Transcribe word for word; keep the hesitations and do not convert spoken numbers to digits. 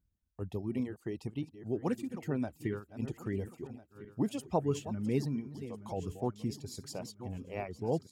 are diluting your creativity? Well, what if you could turn that fear into creative fuel? We've just published an amazing new book called The Four Keys to Success in an A I World,